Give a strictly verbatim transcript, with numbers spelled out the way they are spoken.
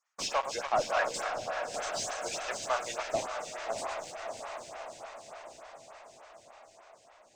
Stoffgehalt einstellen. Das bestimmt man mit